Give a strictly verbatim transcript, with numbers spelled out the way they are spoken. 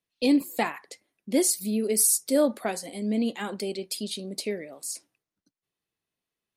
In fact, this view is still present in many outdated teaching materials.